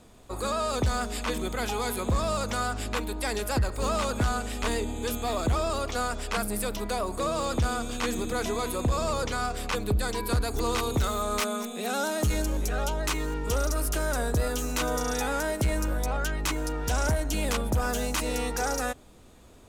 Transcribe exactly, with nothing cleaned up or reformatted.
Лишь бы проживать свободно, дым тут тянется так плотно, эй, бесповоротно, нас несет куда угодно. Лишь бы проживать свободно, дым тут тянется так плотно. Я один, выпускаю дым, но я один, одни в памяти, как